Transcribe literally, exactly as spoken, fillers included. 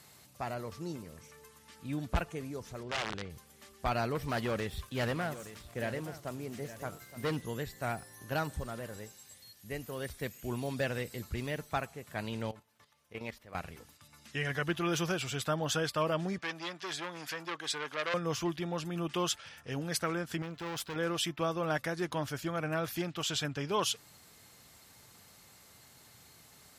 para los niños y un parque biosaludable para los mayores, y además crearemos también de esta, dentro de esta gran zona verde, dentro de este pulmón verde, el primer parque canino en este barrio. Y en el capítulo de sucesos estamos a esta hora muy pendientes de un incendio que se declaró en los últimos minutos en un establecimiento hostelero situado en la calle Concepción Arenal ciento sesenta y dos.